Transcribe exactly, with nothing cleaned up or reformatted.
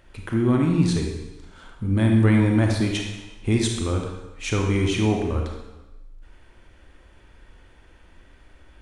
He grew uneasy, remembering the message, "His blood surely is your blood."